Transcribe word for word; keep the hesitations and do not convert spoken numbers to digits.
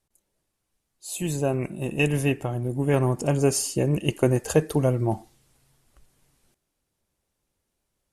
Suzanne est élevée par une gouvernante alsacienne et connaît très tôt l'allemand.